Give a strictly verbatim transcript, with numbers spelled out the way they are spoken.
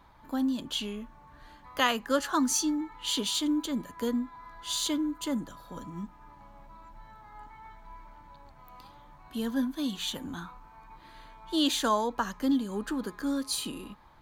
观念之，改革创新是深圳的根，深圳的魂。别问为什么，一首把根留住的歌曲，